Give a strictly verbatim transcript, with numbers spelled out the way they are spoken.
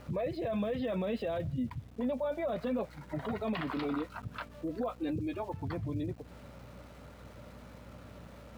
Maisha maisha maisha aje. Nilikwambia wachanga kukua kama mtu mwenye kukua na nimetoka kuvepo nini